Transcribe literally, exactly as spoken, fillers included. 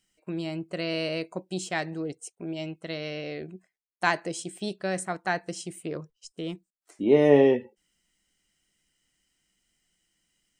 cum e între copii și adulți, cum e între tată și fiică sau tată și fiu, știi? E...